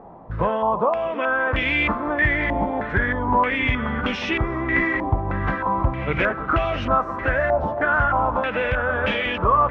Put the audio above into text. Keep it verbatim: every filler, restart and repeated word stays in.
Подоме рідний ти в моїй душі, де кожна стежка веде до